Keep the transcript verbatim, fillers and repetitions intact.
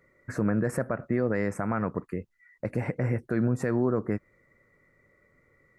resumen de ese partido de esa mano, porque es que es- estoy muy seguro que